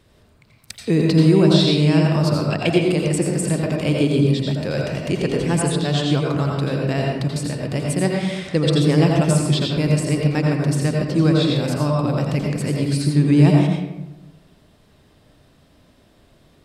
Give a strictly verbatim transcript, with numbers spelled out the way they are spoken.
őt jó eséllyel az, egyébként ezeket a szerepeket egy-egy is betöltheti, tehát egy házastárs gyakran tölt be több szerepet egyszerre, de most az ilyen legklasszikusabb példa szerintem megmentő szerepet jó eséllyel az alkoholbetegnek az egyik szülője,